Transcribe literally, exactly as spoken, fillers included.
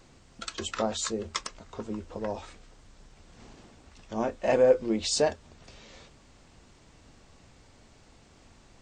just by seeing a cover you pull off. Right, error reset.